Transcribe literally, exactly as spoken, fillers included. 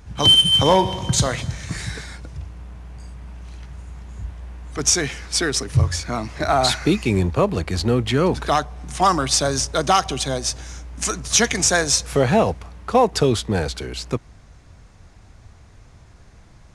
Hello? I'm sorry. But ser seriously, folks. Um, uh, Speaking in public is no joke. Doc farmer says, a doctor says, f chicken says... For help, call Toastmasters. The